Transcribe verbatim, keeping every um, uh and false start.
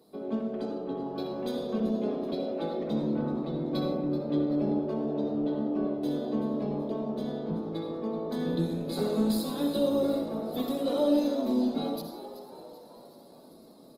Đừng rời xa tôi vì tương lai